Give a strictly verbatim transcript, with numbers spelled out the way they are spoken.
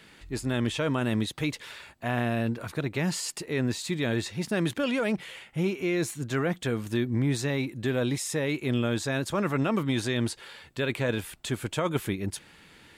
Is the name of the show. My name is Pete, and I've got a guest in the studios. His name is Bill Ewing. He is the director of the Musée de la Lycée in Lausanne. It's one of a number of museums dedicated to photography. It's